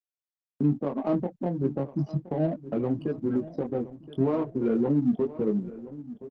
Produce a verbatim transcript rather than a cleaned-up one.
Une part importante des participants à l'enquête de l'Observatoire de la langue bretonne.